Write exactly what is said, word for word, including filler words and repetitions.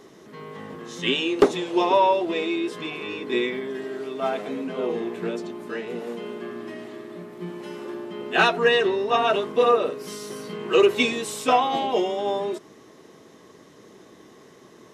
seems to always be there like an old trusted friend. I've read a lot of books, wrote a few songs.